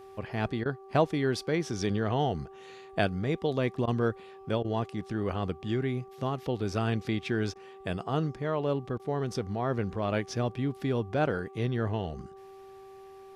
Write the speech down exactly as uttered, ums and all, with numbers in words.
happier, healthier spaces in your home. At Maple Lake Lumber, they'll walk you through how the beauty, thoughtful design features, and unparalleled performance of Marvin products help you feel better in your home.